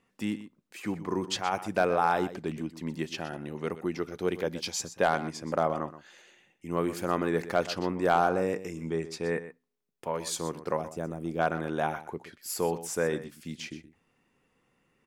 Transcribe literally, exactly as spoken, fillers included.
più bruciati dall'hype degli ultimi dieci anni, ovvero quei giocatori che a diciassette anni sembravano i nuovi fenomeni del calcio mondiale e invece poi sono ritrovati a navigare nelle acque più zozze e difficili.